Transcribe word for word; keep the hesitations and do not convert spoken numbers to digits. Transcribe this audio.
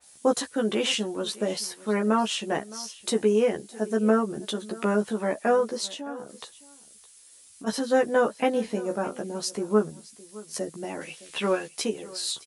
What a condition was this for a marchioness to be in at the moment of the birth of her eldest child? But I don't know anything about the nasty woman, said Mary through her tears.